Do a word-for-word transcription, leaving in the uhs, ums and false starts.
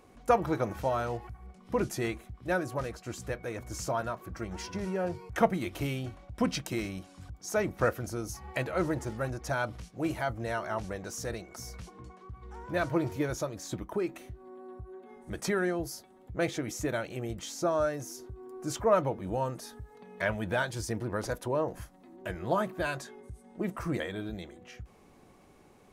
Double click on the file, put a tick. Now there's one extra step that you have to sign up for Dreamy Studio. Copy your key, put your key, save preferences, and over into the render tab, we have now our render settings. Now putting together something super quick. Materials, make sure we set our image size, describe what we want, and with that just simply press F twelve. And like that, we've created an image.